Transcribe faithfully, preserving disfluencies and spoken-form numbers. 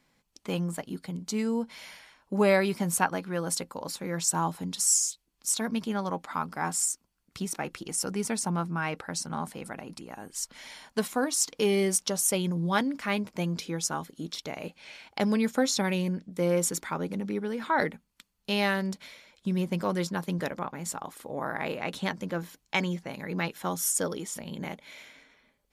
things that you can do where you can set like realistic goals for yourself and just start making a little progress piece by piece. So these are some of my personal favorite ideas. The first is just saying one kind thing to yourself each day. And when you're first starting, this is probably going to be really hard. And you may think, oh, there's nothing good about myself, or I, I can't think of anything, or you might feel silly saying it.